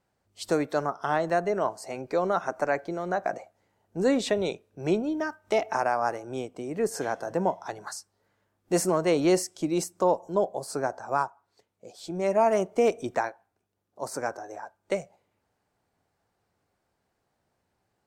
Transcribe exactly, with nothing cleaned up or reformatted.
人々の間での宣教の働きの中で、随所に身になって現れ見えている姿でもあります。ですので、イエス・キリストのお姿は、秘められていたお姿であって、